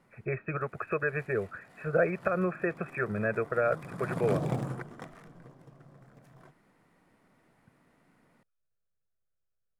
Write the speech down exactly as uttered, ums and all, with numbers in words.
esse grupo que sobreviveu. Isso daí tá no sexto filme, né? Deu pra... ficou de boa.